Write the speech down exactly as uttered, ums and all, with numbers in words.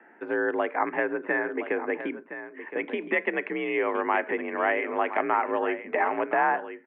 Are like I'm hesitant because they keep they keep dicking the community over, in my opinion, right? And like I'm not really down with that.